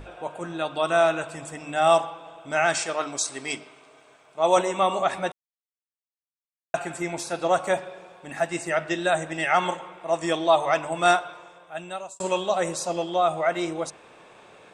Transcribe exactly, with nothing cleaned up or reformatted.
وكل ضلالة في النار. معاشر المسلمين، روى الإمام أحمد لكن في مستدركه من حديث عبد الله بن عمرو رضي الله عنهما أن رسول الله صلى الله عليه وسلم